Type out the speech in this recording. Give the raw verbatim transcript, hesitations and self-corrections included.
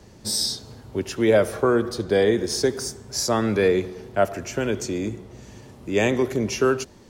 which we have heard today, the sixth Sunday after Trinity, the Anglican Church